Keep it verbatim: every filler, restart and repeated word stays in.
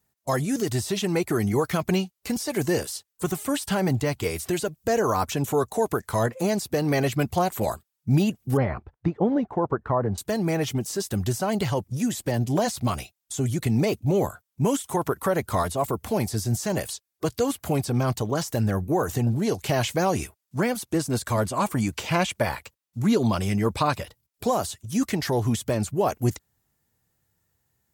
Are you the decision maker in your company? Consider this. For the first time in decades, there's a better option for a corporate card and spend management platform. Meet Ramp, the only corporate card and spend management system designed to help you spend less money so you can make more. Most corporate credit cards offer points as incentives, but those points amount to less than their worth in real cash value. Ramp's business cards offer you cash back, real money in your pocket. Plus, you control who spends what with